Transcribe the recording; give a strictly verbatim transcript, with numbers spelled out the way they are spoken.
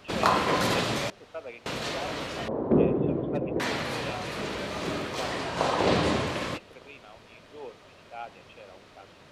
Mentre prima ogni giorno in Italia c'era un caso